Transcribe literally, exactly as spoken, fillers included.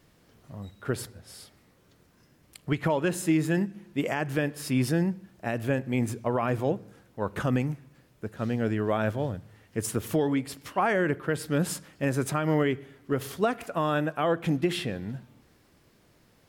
on Christmas. We call this season the Advent season. Advent means arrival or coming, the coming or the arrival. And it's the four weeks prior to Christmas, and it's a time when we reflect on our condition